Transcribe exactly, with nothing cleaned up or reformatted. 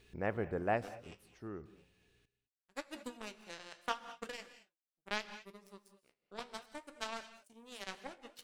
Nevertheless, it's true. Как вы думаете, сам бренд брать философски? Он настолько сильнее работает,